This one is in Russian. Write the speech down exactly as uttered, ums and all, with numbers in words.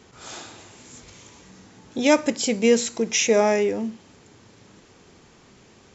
я по тебе скучаю